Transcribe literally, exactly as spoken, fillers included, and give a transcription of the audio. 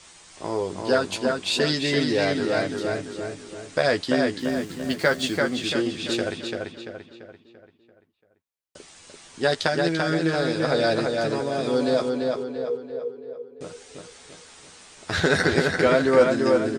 O ya çok şey değil yani belki. Belki, belki, belki birkaç yılın bir şey bir şarkı. Ya kendimi ya öyle hayal, hayal ettim ama öyle öyle öyle galiba galiba